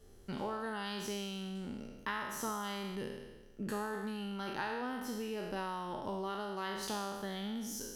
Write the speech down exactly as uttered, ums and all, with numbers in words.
organizing, outside gardening. Like, I want it to be about a lot of lifestyle things